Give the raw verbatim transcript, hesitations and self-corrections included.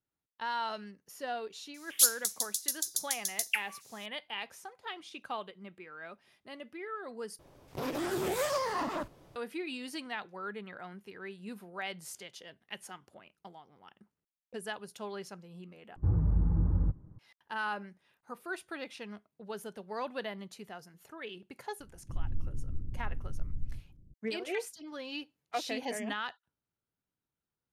Um, so she referred, of course, to this planet as Planet X. Sometimes she called it Nibiru. Now, Nibiru was... So if you're using that word in your own theory, you've read Stitchin at some point along the line. Because that was totally something he made up. Um, her first prediction was that the world would end in two thousand three because of this cataclysm. Cataclysm. Really? Interestingly, okay, she has not...